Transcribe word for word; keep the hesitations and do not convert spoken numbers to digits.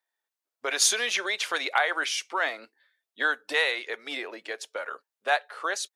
But as soon as you reach for the Irish Spring, your day immediately gets better. That crisp,